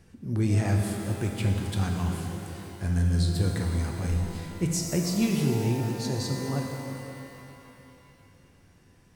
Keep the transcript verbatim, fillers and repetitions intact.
We have a big chunk of time off, and then there's a tour coming up. I, it's, it's usually me that says something like,